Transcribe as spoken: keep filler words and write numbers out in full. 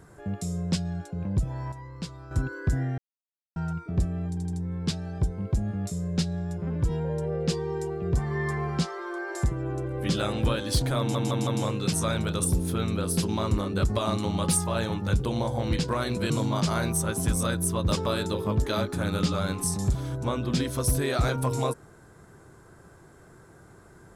Wie langweilig kann man, man, man, man denn sein? Wär das ein Film, wärst du Mann an der Bahn Nummer zwei. Und dein dummer Homie Brian wär Nummer eins. Heißt, ihr seid zwar dabei, doch habt gar keine Lines. Mann, du lieferst hier einfach mal